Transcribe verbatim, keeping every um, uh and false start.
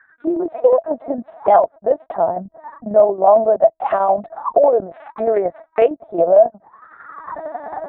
He was Arthur himself this time, no longer the Count or the mysterious faith healer.